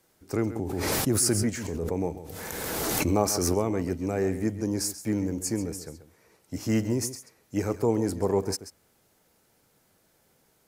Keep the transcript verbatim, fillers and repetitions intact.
підтримку і всебічну допомогу. Нас із вами єднає відданість спільним цінностям, гідність і готовність боротися